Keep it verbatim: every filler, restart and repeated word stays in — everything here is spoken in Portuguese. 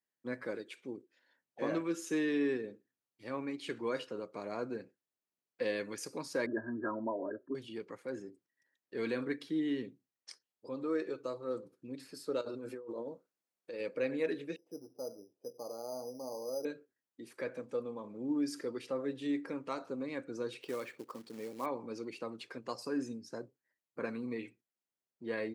né, cara? Tipo, quando É. você realmente gosta da parada, eh, você consegue arranjar uma hora por dia pra fazer. Eu lembro que quando eu estava muito fissurado no violão, eh, pra mim era divertido, sabe, separar uma hora e ficar tentando uma música. Eu gostava de cantar também, apesar de que eu acho que eu canto meio mal, mas eu gostava de cantar sozinho, sabe, pra mim mesmo. E aí